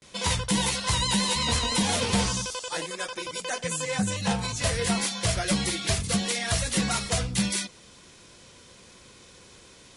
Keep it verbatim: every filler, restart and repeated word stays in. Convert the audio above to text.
Hay una pibita que se hace la villera, toca los pillitos que hacen de bajón.